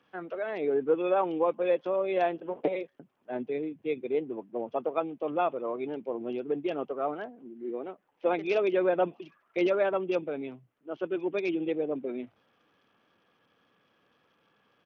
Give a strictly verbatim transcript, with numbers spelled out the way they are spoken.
Yo te da un golpe de esto y la gente, porque la gente sigue queriendo, porque como está tocando en todos lados, pero aquí no, por donde yo vendía no tocaba nada. Digo, no, tranquilo que yo voy a dar, que yo voy a dar un día un premio. No se preocupe que yo un día voy a dar un premio.